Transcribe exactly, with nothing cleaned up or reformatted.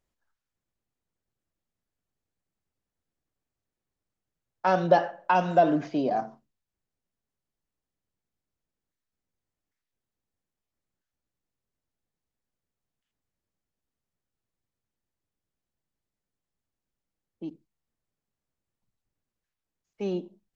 Anda- Andalucía. Sí, sí.